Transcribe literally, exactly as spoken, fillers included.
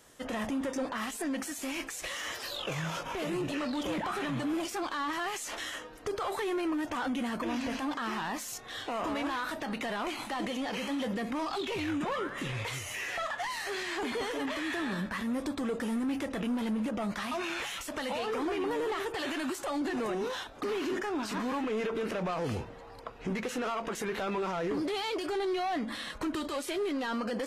Atrating tatlong ahas na nagsasex. Pero hindi mabuti ang pakiramdam ng isang ahas. Totoo kaya may mga taong ginagawang petang ahas? Oh. Kung may makakatabi ka raw, gagaling agad ang lagnat mo. Ang galing nun! Ang pakiramdam daw nun, parang natutulog ka lang na may katabing malamig na bangkay. Sa palagay ko, may mga lalaki talaga na gusto akong ganun. Tumigil ka nga. Siguro mahirap yung trabaho mo. Hindi kasi nakakapagsalita ang mga hayop. Hindi, hindi ganun yun. Kung tutuusin, yun nga maganda